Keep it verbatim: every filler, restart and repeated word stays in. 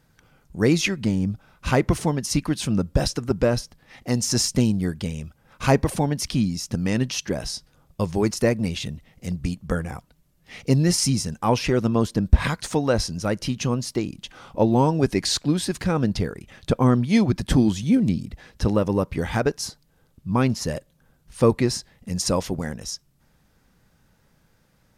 Raise your game, high-performance secrets from the best of the best, and sustain your game. High-performance keys to manage stress, avoid stagnation, and beat burnout. In this season, I'll share the most impactful lessons I teach on stage, along with exclusive commentary to arm you with the tools you need to level up your habits, mindset, focus, and self-awareness.